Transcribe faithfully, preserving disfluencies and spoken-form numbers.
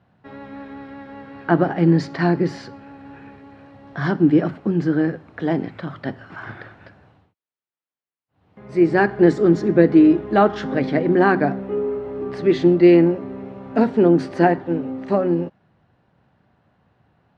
Aber eines Tages haben wir auf unsere kleine Tochter gewartet. Sie sagten es uns über die Lautsprecher im Lager. Zwischen den Öffnungszeiten von